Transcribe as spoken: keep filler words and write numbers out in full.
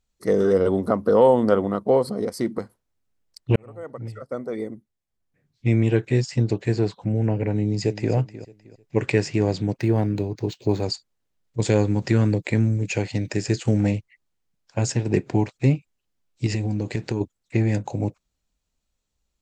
que de algún campeón, de alguna cosa y así, pues. Yo creo que Claro, me parece mi- bastante bien. y mira que siento que eso es como una gran iniciativa, porque así vas motivando dos cosas. O sea, vas motivando que mucha gente se sume a hacer deporte y segundo que todo, que vean como